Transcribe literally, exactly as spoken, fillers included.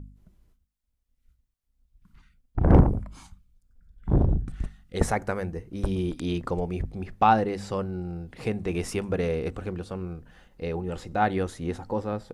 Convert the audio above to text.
Exactamente. Y, y como mis, mis padres son gente que siempre, eh, por ejemplo, son eh, universitarios y esas cosas,